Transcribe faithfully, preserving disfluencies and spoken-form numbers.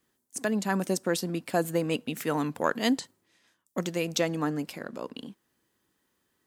spending time with this person because they make me feel important, or do they genuinely care about me?